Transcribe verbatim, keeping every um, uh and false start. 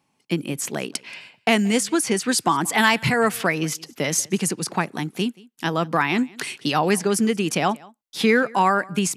and it's late. And this was his response, and I paraphrased this because it was quite lengthy. I love Brian. He always goes into detail. Here are the